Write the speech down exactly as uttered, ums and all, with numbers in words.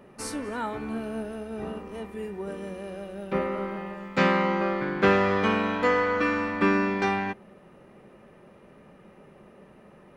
surround her everywhere.